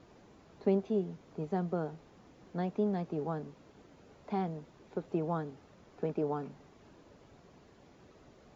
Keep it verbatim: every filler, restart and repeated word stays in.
twenty December nineteen ninety-one, ten fifty-one twenty-one.